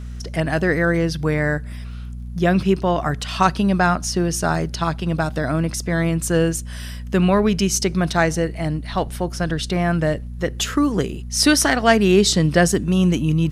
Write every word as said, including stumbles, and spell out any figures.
and other areas where young people are talking about suicide, talking about their own experiences, the more we destigmatize it and help folks understand that that truly suicidal ideation doesn't mean that you need